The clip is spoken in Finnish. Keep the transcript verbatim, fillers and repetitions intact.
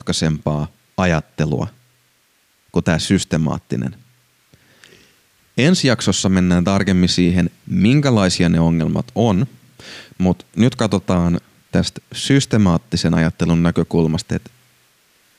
monimutkaisempaa ajattelua kuin tämä systemaattinen. Ensi jaksossa mennään tarkemmin siihen, minkälaisia ne ongelmat on, mutta nyt katsotaan tästä systemaattisen ajattelun näkökulmasta, että